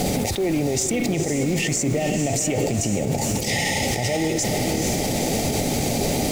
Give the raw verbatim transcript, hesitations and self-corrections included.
в той или иной степени проявивший себя на всех континентах. Пожалуй,